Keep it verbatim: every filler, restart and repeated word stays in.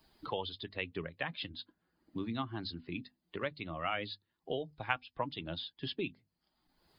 cause us to take direct actions, moving our hands and feet, directing our eyes, or perhaps prompting us to speak.